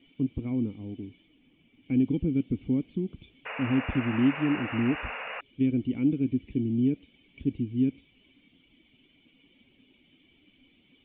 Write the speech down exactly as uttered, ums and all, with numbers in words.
und braune Augen. Eine Gruppe wird bevorzugt, erhält Privilegien und Lob, während die andere diskriminiert, kritisiert